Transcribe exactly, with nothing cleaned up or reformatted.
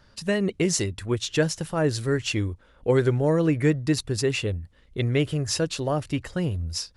What then is it which justifies virtue, or the morally good disposition, in making such lofty claims?